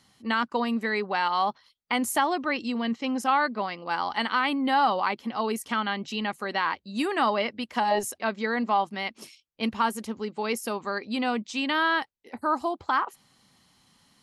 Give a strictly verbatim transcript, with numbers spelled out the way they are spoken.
not going very well and celebrate you when things are going well. And I know I can always count on Gina for that. You know it because of your involvement in Positively Voiceover. You know, Gina, her whole platform